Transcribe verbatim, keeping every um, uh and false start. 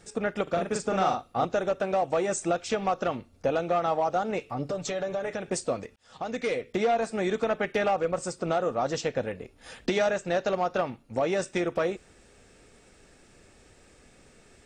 తీసుకున్నట్లు కనిపిస్తున్న అంతర్గతంగా వైఎస్ లక్ష్యం మాత్రం తెలంగాణ వాదాన్ని అంతం చేయడంగానే కనిపిస్తోంది. అందుకే టీఆర్ఎస్ ను ఇరుకున పెట్టేలా విమర్శిస్తున్నారు రాజశేఖర్ రెడ్డి. టీఆర్ఎస్ నేతలు మాత్రం వైఎస్ తీరుపై